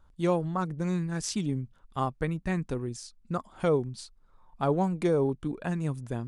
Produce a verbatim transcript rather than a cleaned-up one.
Your Magdalene Asylum are penitentiaries, not homes. I won't go to any of them.